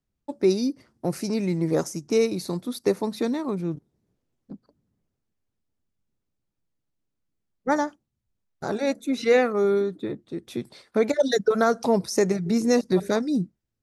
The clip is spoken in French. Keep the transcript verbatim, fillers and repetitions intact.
Au pays ont fini l'université, ils sont tous des fonctionnaires aujourd'hui. Voilà. Allez, tu gères, euh, tu, tu- tu- regarde les Donald Trump, c'est des business de famille.